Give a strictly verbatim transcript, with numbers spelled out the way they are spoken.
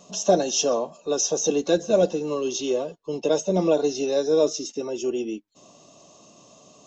No obstant això, les facilitats de la tecnologia contrasten amb la rigidesa del sistema jurídic.